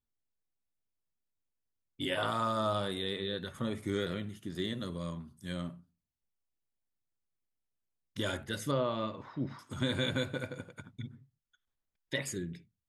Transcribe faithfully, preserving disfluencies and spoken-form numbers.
Ja, ja, ja, davon habe ich gehört, habe ich nicht gesehen, aber ja. Ja, das war puh. Wechselnd.